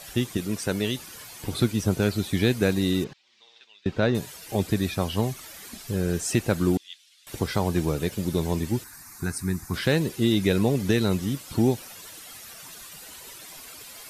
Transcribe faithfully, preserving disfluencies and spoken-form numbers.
et donc ça mérite, pour ceux qui s'intéressent au sujet, d'aller en détail en téléchargeant euh, ces tableaux. Prochain rendez-vous avec, on vous donne rendez-vous la semaine prochaine et également dès lundi pour